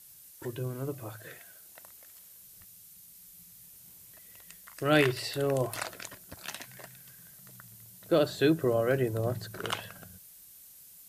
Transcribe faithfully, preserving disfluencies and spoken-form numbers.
We'll do another pack. Right, so got a super already though, that's good.